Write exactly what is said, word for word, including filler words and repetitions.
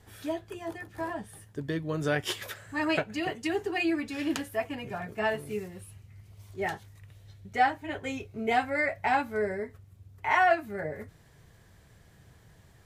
Get the other press. The big ones I keep. Wait, wait. Do it. Do it the way you were doing it a second ago. I've got to see this. Yeah. Definitely never, ever, ever